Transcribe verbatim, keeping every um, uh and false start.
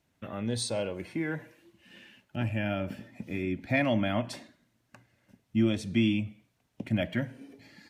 On this side over here, I have a panel mount U S B connector.